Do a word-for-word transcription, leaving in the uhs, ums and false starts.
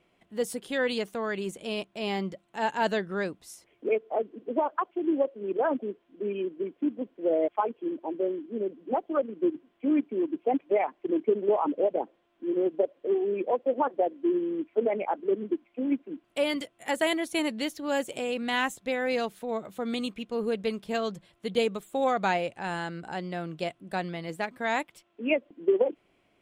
the security authorities and, and uh, other groups? Yes, uh, well, actually what we learned is the, the two groups were fighting, and then, you know, naturally the security will be sent there to maintain law and order. You know, but we also heard that the Fulani are blaming the security. And as I understand it, this was a mass burial for, for many people who had been killed the day before by um, unknown get- gunmen. Is that correct? Yes, they were